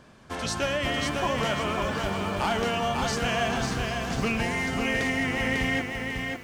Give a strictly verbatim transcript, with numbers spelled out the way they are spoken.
To stay forever, I will understand. Believe me.